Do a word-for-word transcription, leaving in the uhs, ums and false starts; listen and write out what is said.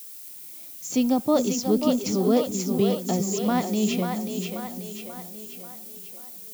Singapore is working towards being a smart nation.